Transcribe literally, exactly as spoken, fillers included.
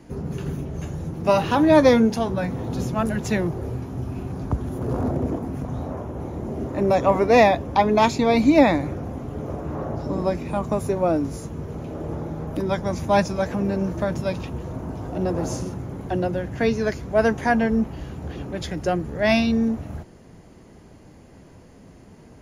But how many are there in total? Like just one or two? And like over there, I mean actually right here. So like how close it was. And like those flights are like coming in front of like another another crazy like weather pattern which could dump rain.